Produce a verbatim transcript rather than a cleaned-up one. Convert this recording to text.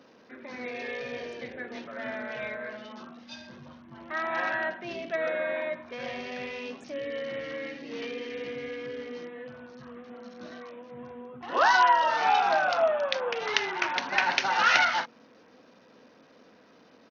Christopher McFarland. Happy birthday to you. Woo!